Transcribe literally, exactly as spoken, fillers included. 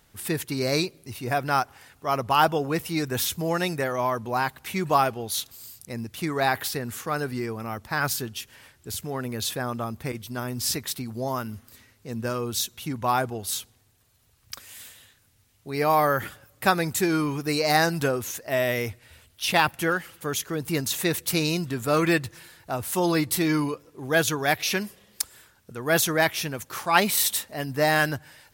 fifty-eight. If you have not brought a Bible with you this morning, there are black pew Bibles in the pew racks in front of you, and our passage this morning is found on page nine sixty-one in those pew Bibles. We are coming to the end of a chapter, First Corinthians fifteen, devoted uh, fully to resurrection, the resurrection of Christ, and then